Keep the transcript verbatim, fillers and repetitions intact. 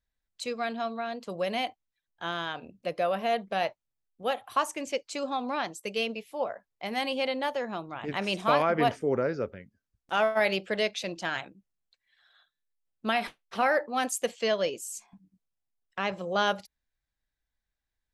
two-run home run to win it, um, the go-ahead. But what Hoskins hit two home runs the game before, and then he hit another home run. It's I mean, five what, in four days, I think. Alrighty, prediction time. My heart wants the Phillies. I've loved